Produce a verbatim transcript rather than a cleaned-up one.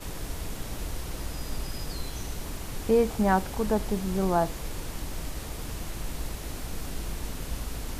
песня откуда ты взялась